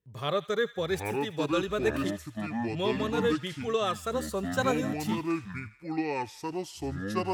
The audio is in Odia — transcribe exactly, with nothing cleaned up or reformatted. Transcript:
ଭାରତରେ ପରିସ୍ଥିତି ବଦଳିବା ଦେଖି ମୋ ମନରେ ବିପୁଳ ଆଶାର ସଞ୍ଚାର ହେଉଛି।